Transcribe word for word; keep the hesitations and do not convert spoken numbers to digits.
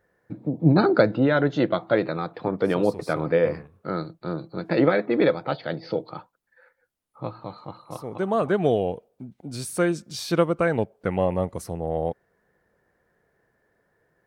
なんか ディーアールジー ばっかりだなって本当に思ってたので、うんうんうん。言われてみれば確かにそうか。はははは。そうでまあでも実際調べたいのってまあなんかその